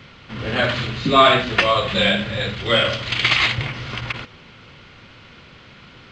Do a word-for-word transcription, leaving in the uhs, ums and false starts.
We have some slides about that as well.